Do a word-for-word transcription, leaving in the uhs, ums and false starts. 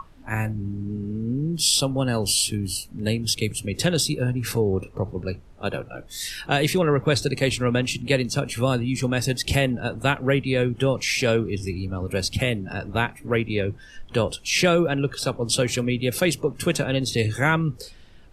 and someone else whose name escapes me. Tennessee Ernie Ford, probably. I don't know. Uh, if you want to request dedication or a mention, get in touch via the usual methods. Ken at that radio dot show is the email address. Ken at that radio dot show. And look us up on social media, Facebook, Twitter and Instagram.